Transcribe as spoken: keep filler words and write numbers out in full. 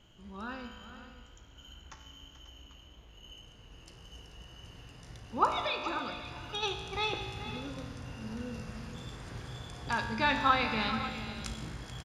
Why? Why are they coming? Oh, they're going high again.